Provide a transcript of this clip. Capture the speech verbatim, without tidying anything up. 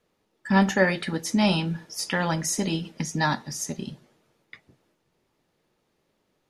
Contrary to its name, Stirling City is not a city.